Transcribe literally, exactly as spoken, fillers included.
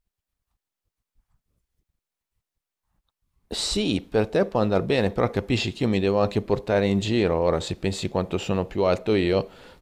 Sì, per te può andare bene, però capisci che io mi devo anche portare in giro. Ora, se pensi quanto sono più alto io,